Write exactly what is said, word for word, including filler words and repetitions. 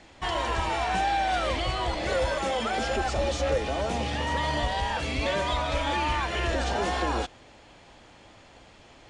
Let's get something straight, all right? This whole thing is